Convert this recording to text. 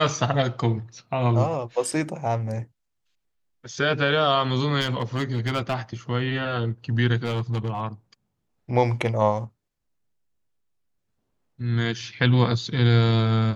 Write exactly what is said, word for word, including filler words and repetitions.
الصحراء الكبرى سبحان الله. اه بسيطة يا عم. بس هي تقريبا على ما أظن هي في أفريقيا كده تحت شوية كبيرة كده واخدة بالعرض. ممكن اه. مش حلوة أسئلة.